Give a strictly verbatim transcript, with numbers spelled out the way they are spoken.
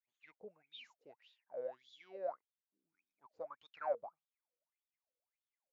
в якому місці є от саме потреба.